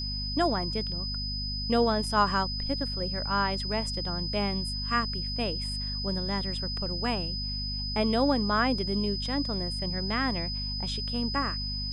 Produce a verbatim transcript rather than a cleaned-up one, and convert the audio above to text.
No one did look. No one saw how pitifully her eyes rested on Ben's happy face when the letters were put away, and no one minded the new gentleness in her manner as she came back.